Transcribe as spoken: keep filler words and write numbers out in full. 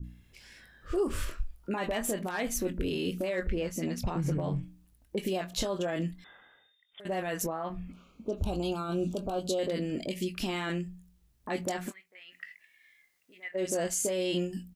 Whew. My best advice would be therapy as soon as possible. Mm-hmm. If you have children, for them as well, depending on the budget and if you can. I definitely think, you know, there's a saying,